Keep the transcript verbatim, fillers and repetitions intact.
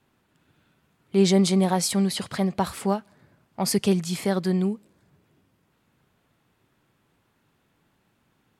Les jeunes générations nous surprennent parfois en ce qu'elles diffèrent de nous.